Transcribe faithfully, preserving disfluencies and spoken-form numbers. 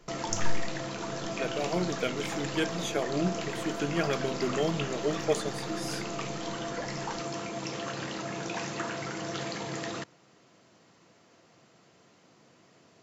La parole est à Monsieur Gaby Charroux, pour soutenir l'amendement numéro trois cent six.